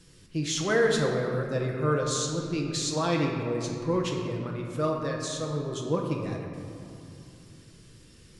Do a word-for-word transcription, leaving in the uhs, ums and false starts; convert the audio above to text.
He swears, however, that he heard a slipping, sliding noise approaching him, and he felt that someone was looking at him.